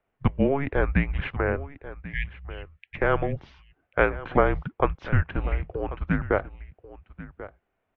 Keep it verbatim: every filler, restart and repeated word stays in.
The boy and the Englishman camels and climbed uncertainly onto their back.